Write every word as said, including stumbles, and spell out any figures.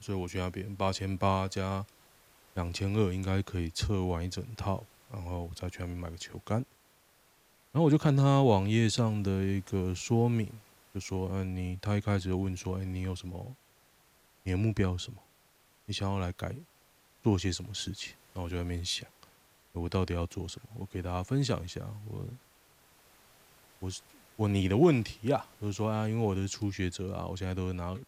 所以我去那边八千八加两千二应该可以测完一整套，然后我再去那边买个球杆。然后我就看他网页上的一个说明，就说，嗯、呃，你他一开始就问说，哎、欸，你有什么？你的目标是什么？你想要来改做些什么事情？然后我就在那边想，我到底要做什么？我给大家分享一下，我我我你的问题啊，就是说啊，因为我的初学者啊，我现在都是拿